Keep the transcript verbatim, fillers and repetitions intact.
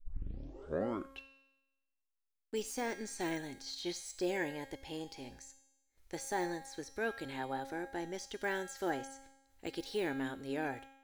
Right. We sat in silence, just staring at the paintings. The silence was broken, however, by Mister Brown's voice. I could hear him out in the yard.